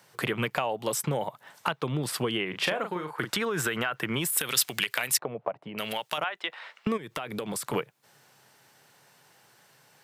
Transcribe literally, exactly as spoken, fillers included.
керівника обласного, а тому своєю чергою хотіли зайняти місце в республіканському партійному апараті, ну і так до Москви.